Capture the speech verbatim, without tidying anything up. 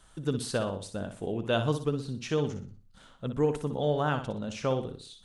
themselves, therefore, with their husbands and children, and brought them all out on their shoulders,